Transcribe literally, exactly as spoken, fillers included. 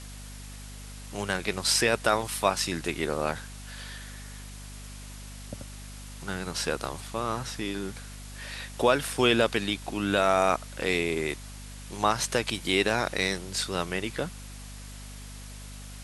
Una que no sea tan fácil te quiero dar. Una que no sea tan fácil. ¿Cuál fue la película eh, más taquillera en Sudamérica?